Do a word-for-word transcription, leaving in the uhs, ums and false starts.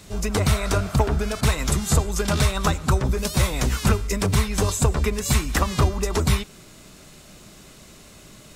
In your hand, unfolding a plan. Two souls in a land like gold in a pan. Float in the breeze or soak in the sea. Come go there with me.